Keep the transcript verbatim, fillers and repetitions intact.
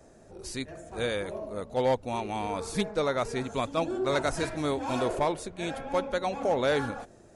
se é, coloca uma, umas vinte delegacias de plantão, delegacias, como eu, quando eu falo, é o seguinte, pode pegar um colégio.